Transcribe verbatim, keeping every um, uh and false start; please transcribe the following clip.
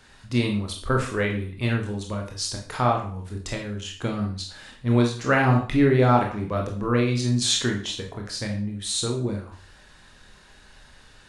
Din was perforated at intervals by the staccato of the terror's guns, and was drowned periodically by the brazen screech that Quicksand knew so well.